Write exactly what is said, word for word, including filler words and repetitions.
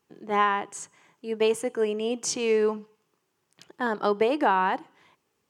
that you basically need to um, obey God